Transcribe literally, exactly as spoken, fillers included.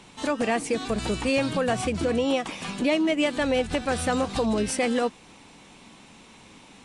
Gracias por tu tiempo, la sintonía. Ya inmediatamente pasamos con Moisés López.